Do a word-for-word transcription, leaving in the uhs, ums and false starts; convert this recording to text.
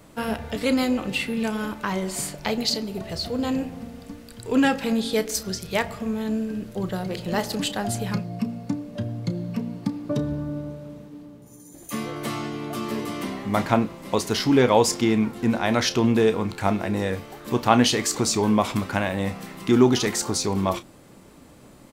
Schülerinnen und Schüler als eigenständige Personen, unabhängig jetzt, wo sie herkommen oder welchen Leistungsstand sie haben. Man kann aus der Schule rausgehen in einer Stunde und kann eine botanische Exkursion machen, man kann eine geologische Exkursion machen.